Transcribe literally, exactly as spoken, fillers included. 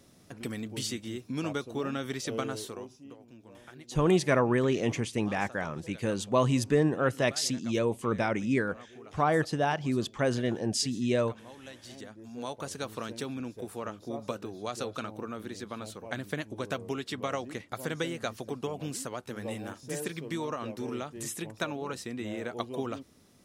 Tony's got a really interesting background because while he's been EarthX C E O for about a year, prior to that, he was president and C E O